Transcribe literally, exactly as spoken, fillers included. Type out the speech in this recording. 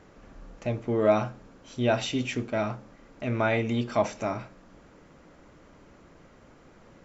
Tempura Hiyashi Chuka and Maili Kofta